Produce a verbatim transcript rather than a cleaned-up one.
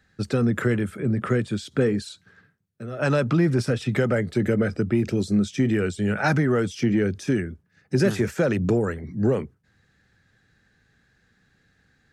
has done the creative in the creative space. And, and I believe this actually go back to go back to the Beatles and the studios. You know, Abbey Road Studio two is actually mm. a fairly boring room.